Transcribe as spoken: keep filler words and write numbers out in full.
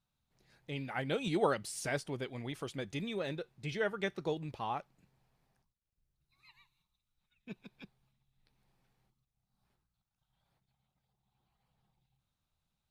And I know you were obsessed with it when we first met. Didn't you end? Did you ever get the golden pot?